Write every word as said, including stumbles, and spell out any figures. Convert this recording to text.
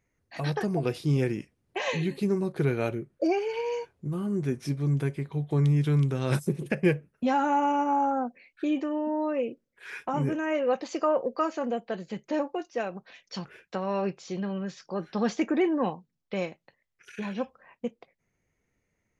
頭がひんやり。雪の枕がある。ええ、なんで自分だけここにいるんだ、みたいいやー、ひどい。な。ね、危ない。私がお母さんだったら絶対怒っちゃう。ちょっと、うちの息子どうしてくれんのって。いや、よく、え、